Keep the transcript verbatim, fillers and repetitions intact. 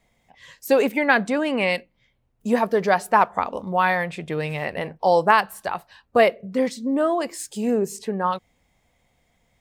So if you're not doing it, you have to address that problem. Why aren't you doing it? And all that stuff. But there's no excuse to not